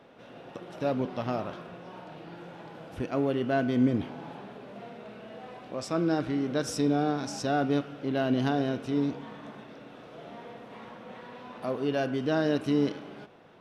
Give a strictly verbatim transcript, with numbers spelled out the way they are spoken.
كتاب الطهارة في أول باب منه. وصلنا في درسنا السابق إلى نهاية أو إلى بداية